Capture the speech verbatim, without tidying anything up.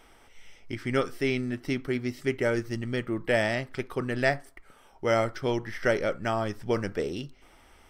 If you're not seeing the two previous videos in the middle there, click on the left where I told the straight up knives wannabe.